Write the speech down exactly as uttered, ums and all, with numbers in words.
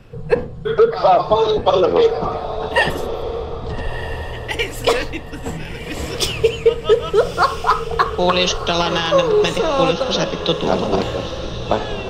Kuulisiko tällainen ääni, mutta mä en tiedä kuulisiko se vittu tuolla.